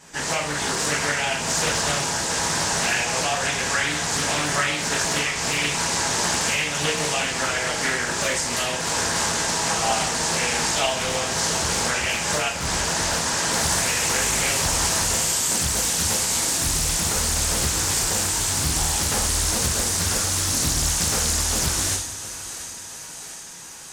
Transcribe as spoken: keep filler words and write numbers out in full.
Recovers your refrigerator out of the system, and without running the brain, the unbrained this T X T, and the liquid line running up here to replace them out, uh, and install new ones. We're going to get prep, and ready to go.